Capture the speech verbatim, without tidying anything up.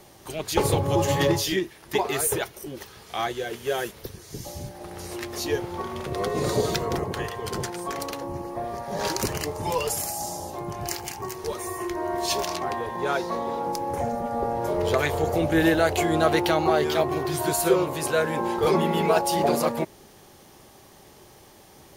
Grandir sans produits laitiers, T S R Crew. Aïe aïe aïe. Soutien. Aïe aïe aïe. J'arrive pour combler les lacunes avec un mic, un bon disque de seum, on vise la lune comme Mimi Mati dans un con.